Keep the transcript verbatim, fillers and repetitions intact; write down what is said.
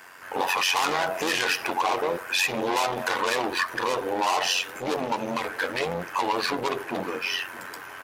La façana és estucada simulant carreus regulars i amb emmarcament a les obertures.